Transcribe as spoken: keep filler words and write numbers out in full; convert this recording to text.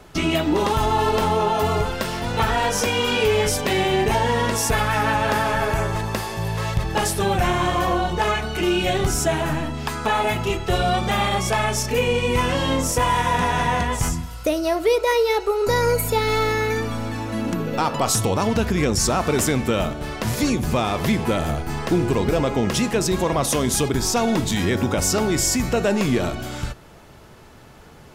de amor, paz e esperança. Pastoral da Criança, para que todas as crianças tenham vida em abundância. A Pastoral da Criança apresenta Viva a Vida, um programa com dicas e informações sobre saúde, educação e cidadania.